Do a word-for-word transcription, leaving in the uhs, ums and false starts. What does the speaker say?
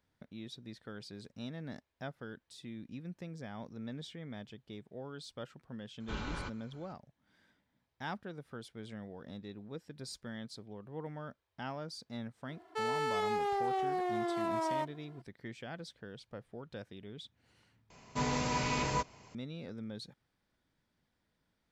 use of these curses. In an effort to even things out, the Ministry of Magic gave Aurors special permission to use them as well. After the First Wizarding War ended, with the disappearance of Lord Voldemort, Alice and Frank Longbottom were tortured into insanity with the Cruciatus Curse by four Death Eaters. Many of the most